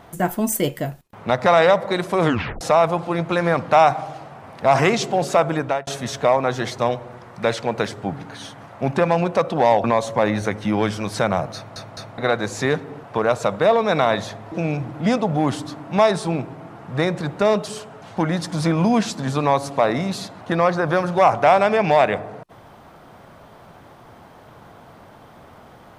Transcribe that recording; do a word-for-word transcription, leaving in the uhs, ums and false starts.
da Fonseca. Naquela época, ele foi responsável por implementar a responsabilidade fiscal na gestão das contas públicas. Um tema muito atual no nosso país aqui hoje no Senado. Agradecer por essa bela homenagem, um lindo busto, mais um, dentre tantos políticos ilustres do nosso país, que nós devemos guardar na memória.